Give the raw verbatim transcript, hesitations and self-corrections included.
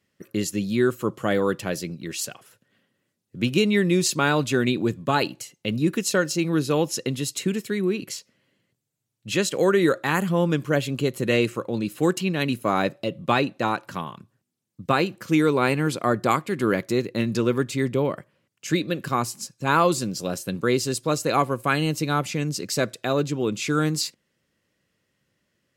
is the year for prioritizing yourself. Begin your new smile journey with Byte, and you could start seeing results in just two to three weeks. Just order your at-home impression kit today for only fourteen ninety-five at byte dot com. Byte clear aligners are doctor-directed and delivered to your door. Treatment costs thousands less than braces, plus they offer financing options, accept eligible insurance.